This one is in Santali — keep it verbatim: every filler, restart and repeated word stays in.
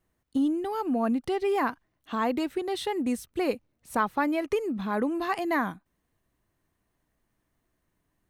ᱤᱧ ᱱᱚᱶᱟ ᱢᱚᱱᱤᱴᱚᱨ ᱨᱮᱭᱟᱜ ᱦᱟᱭᱼᱰᱮᱯᱷᱤᱱᱤᱥᱚᱱ ᱰᱤᱥᱯᱞᱮ ᱥᱟᱯᱷᱟ ᱧᱮᱞᱛᱮᱧ ᱵᱷᱟᱹᱲᱩᱢᱵᱷᱟᱜ ᱮᱱᱟ ᱾